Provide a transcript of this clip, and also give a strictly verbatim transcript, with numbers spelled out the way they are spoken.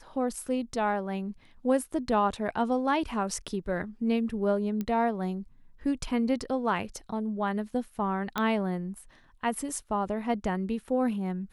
Horsley Darling was the daughter of a lighthouse keeper named William Darling, who tended a light on one of the Farne Islands, as his father had done before him,